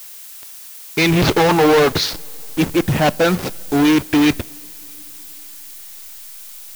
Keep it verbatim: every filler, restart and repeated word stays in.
In his own words, "If it happens, we do it